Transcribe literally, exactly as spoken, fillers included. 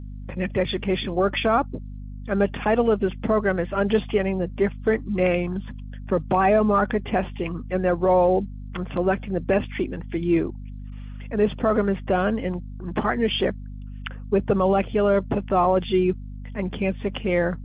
Connect Education Workshop. And the title of this program is Understanding the Different Names for Biomarker Testing and Their Role in Selecting the Best Treatment for You. And this program is done in, in partnership with the Molecular Pathology and Cancer Care